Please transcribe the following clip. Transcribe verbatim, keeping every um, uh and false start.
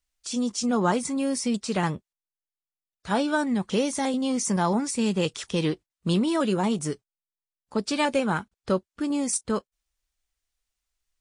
いちにちのワイズニュース一覧。台湾の経済ニュースが音声で聞ける、耳よりワイズ。こちらではトップニュースと